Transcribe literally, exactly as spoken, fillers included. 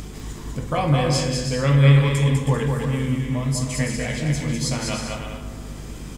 The problem is, is they're only able to import a few months of transactions when you sign up.